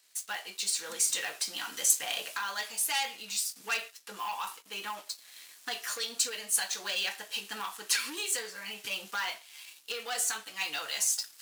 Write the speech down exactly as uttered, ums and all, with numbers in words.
but it just really stood out to me on this bag. Uh, like I said, you just wipe them off. They don't like cling to it in such a way you have to pick them off with tweezers or anything, but it was something I noticed.